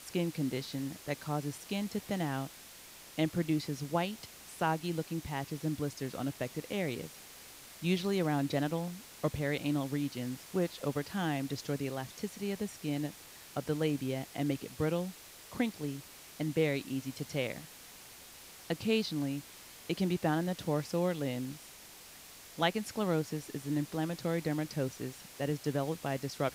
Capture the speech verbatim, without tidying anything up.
skin condition that causes skin to thin out and produces white, soggy-looking patches and blisters on affected areas, usually around genital or perianal regions, which, over time, destroy the elasticity of the skin of the labia and make it brittle, crinkly, and very easy to tear. Occasionally, it can be found in the torso or limbs. Lichen sclerosus is an inflammatory dermatosis that is developed by a disruption